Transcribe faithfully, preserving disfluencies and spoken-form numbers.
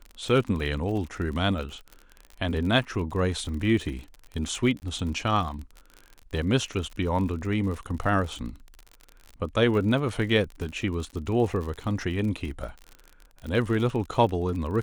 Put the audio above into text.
certainly in all true manners, and in natural grace and beauty, in sweetness and charm, their mistress beyond a dream of comparison. But they would never forget that she was the daughter of a country innkeeper, and every little cobble in the